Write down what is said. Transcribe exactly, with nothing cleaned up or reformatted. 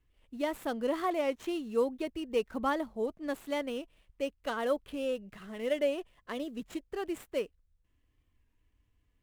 या संग्रहालयाची योग्य ती देखभाल होत नसल्याने ते काळोखे, घाणेरडे आणि विचित्र दिसते.